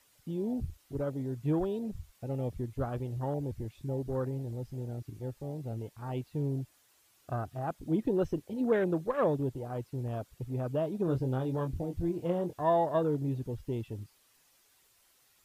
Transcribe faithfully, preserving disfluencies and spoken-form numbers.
you, whatever you're doing. I don't know if you're driving home, if you're snowboarding and listening on some earphones on the iTunes uh, app. Well, you can listen anywhere in the world with the iTunes app. If you have that, you can listen to ninety-one point three and all other musical stations.